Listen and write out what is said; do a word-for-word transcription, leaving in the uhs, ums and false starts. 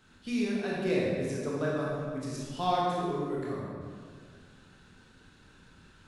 Here again is a dilemma which is hard to overcome.